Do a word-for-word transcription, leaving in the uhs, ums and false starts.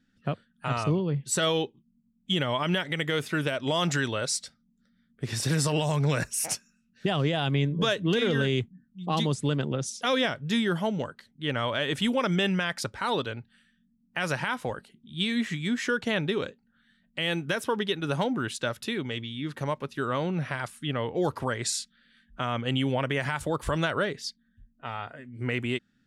Yep, absolutely. Um, so, you know, I'm not going to go through that laundry list because it is a long list. Yeah, yeah. I mean, but literally your, almost do, limitless. Oh, yeah. Do your homework. You know, if you want to min-max a paladin as a half-orc, you, you sure can do it. And that's where we get into the homebrew stuff, too. Maybe you've come up with your own half, you know, orc race, um, and you want to be a half-orc from that race. Uh, maybe